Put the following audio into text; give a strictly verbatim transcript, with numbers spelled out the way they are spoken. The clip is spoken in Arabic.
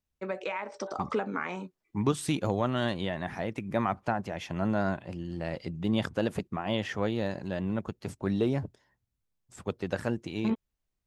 يبقى ايه، عارف تتأقلم معاه؟ بصي، هو انا يعني حياة الجامعة بتاعتي عشان انا ال- الدنيا اختلفت معايا شوية، لان انا كنت في كلية، فكنت دخلت ايه، مم.